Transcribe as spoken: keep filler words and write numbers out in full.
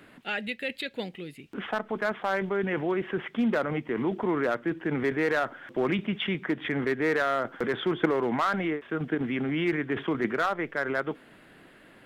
Adică ce concluzii? S-ar putea să aibă nevoie să schimbe anumite lucruri, atât în vederea politicii, cât și în vederea resurselor umane. Sunt învinuiri destul de grave care le aduc